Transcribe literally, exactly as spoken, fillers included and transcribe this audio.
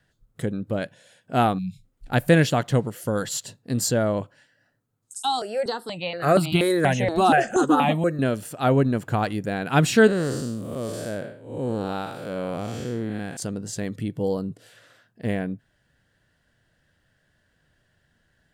couldn't. But um, I finished October first, and so. Oh, you were definitely gaining. I was me, gaining on sure. you, but I wouldn't have. I wouldn't have caught you then. I'm sure uh, some of the same people and and.